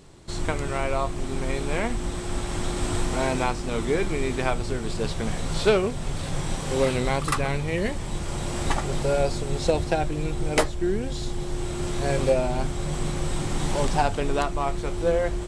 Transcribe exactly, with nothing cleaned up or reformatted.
It's coming right off of the main there. And that's no good. We need to have a service disconnect. So we're going to mount it down here with uh, some self-tapping metal screws. And uh, we'll tap into that box up there.